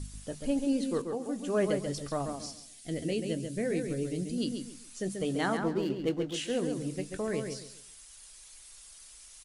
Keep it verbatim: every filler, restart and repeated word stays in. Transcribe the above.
The Pinkies were overjoyed at this promise, and it made them very brave indeed, since they now believed they would surely be victorious.